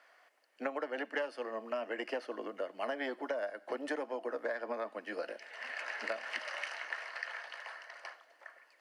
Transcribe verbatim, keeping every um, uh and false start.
இன்னும் கூட வெளிப்படையாக சொல்லணும்னா வெடிக்கையாக சொல்லுதுன்றார். மனைவியை கூட கொஞ்சிறப்போ கூட வேகமாக தான் கொஞ்சுவார்.